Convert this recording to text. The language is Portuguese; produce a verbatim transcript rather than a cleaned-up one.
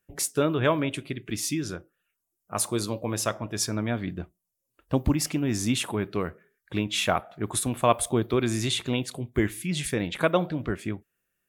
conquistando realmente o que ele precisa, as coisas vão começar a acontecer na minha vida. Então, por isso que não existe corretor cliente chato. Eu costumo falar para os corretores, existe clientes com perfis diferentes. Cada um tem um perfil.